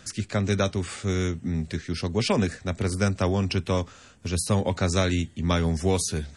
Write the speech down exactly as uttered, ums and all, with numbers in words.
Wszystkich kandydatów, tych już ogłoszonych na prezydenta, łączy to, że są, okazali i mają włosy.